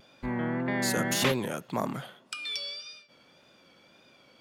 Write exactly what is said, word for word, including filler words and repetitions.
Сообщение от мамы.